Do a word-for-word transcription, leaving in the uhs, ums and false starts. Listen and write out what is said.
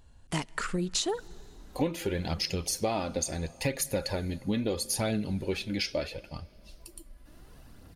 That creature? Grund für den Absturz war, dass eine Textdatei mit Windows-Zeilenumbrüchen gespeichert war.